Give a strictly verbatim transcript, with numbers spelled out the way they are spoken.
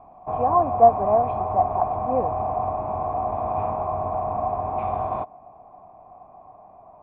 She always does whatever she sets out to do.